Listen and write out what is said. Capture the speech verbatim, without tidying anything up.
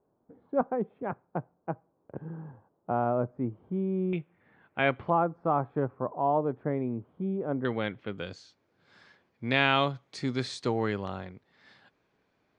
Sasha. uh, let's see. He, I applaud Sasha for all the training he underwent for this. Now to the storyline.